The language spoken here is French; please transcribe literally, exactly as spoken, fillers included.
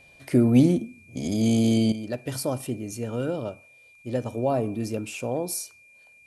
Que oui, il- la personne a fait des erreurs, il a droit à une deuxième chance,